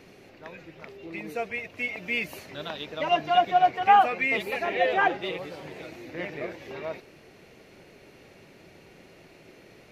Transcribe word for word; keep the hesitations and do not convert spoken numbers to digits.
तीन सौ बीस ना ना एक राउंड चलो चलो चलो तीन सौ बीस